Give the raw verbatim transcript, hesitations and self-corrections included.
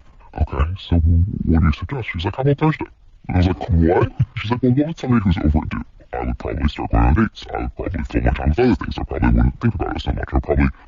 Okay, so what do you suggest? She's like, how about Thursday? And I was like, what? She's like, well, what would somebody who's over it do? I would probably start going on dates. I would probably fill my time with other things. I probably wouldn't think about it so much. I'd probably